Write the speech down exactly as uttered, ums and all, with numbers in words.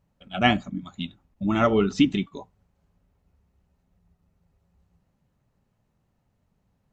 Naranja, me imagino. Como un árbol cítrico.